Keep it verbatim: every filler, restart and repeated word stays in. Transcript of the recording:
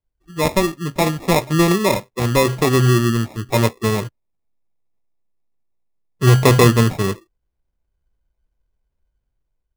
Zaten bu tarz bir şey hatırlıyorum da ben belki Kobe'nin ilgili için tam hatırlıyorum. Mutlaka özlemişsiniz.